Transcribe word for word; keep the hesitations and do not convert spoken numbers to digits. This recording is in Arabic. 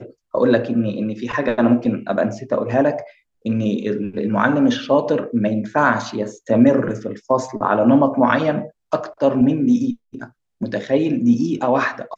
هقول لك ان ان في حاجه انا ممكن ابقى نسيت اقولها لك، ان المعلم الشاطر ما ينفعش يستمر في الفصل على نمط معين اكتر من دقيقه. متخيل؟ دقيقه واحده